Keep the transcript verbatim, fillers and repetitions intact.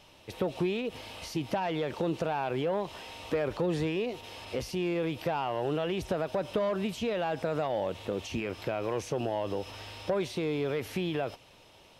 Questo qui si taglia al contrario per così e si ricava una lista da quattordici e l'altra da otto circa, grosso modo. Poi si rifila